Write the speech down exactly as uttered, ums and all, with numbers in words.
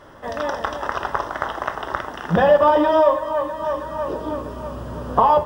मेरे भाइयों, आप